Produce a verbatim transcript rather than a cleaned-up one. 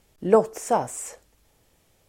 Låtsas.